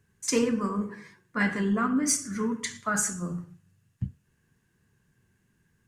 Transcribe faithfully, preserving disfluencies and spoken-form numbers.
stable by the longest route possible.